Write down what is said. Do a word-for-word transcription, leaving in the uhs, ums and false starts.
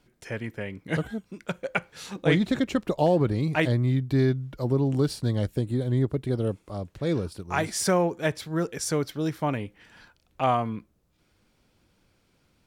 to anything. Okay. like, well, you took a trip to Albany I, and you did a little listening. I think you, I know you put together a, a playlist at least. I so that's really so it's really funny. Um,